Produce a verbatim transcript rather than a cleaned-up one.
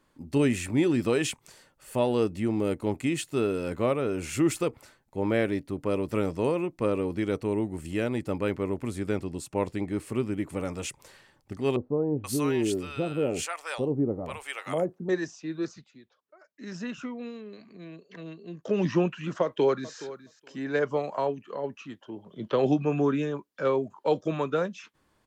dois mil e dois fala de uma conquista agora justa, com mérito para o treinador, para o diretor Hugo Viana e também para o presidente do Sporting, Frederico Varandas. Declarações de, de Jardel, Jardel para ouvir agora. Para ouvir agora. Mais merecido esse título. Existe um, um, um conjunto de fatores, fatores que levam ao, ao título. Então, o Rubem Amorim é o, é o comandante,